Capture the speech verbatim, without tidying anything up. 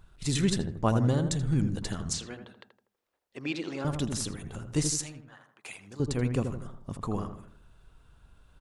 It is written by the man to whom the town surrendered. Immediately after the surrender, this same man became military governor of Coamo.